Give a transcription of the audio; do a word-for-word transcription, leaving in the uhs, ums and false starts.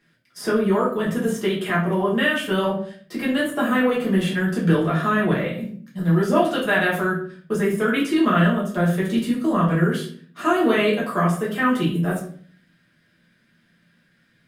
So York went to the state capital of Nashville to convince the highway commissioner to build a highway. And the result of that effort was a thirty-two mile, that's about fifty-two kilometers, highway across the county. That's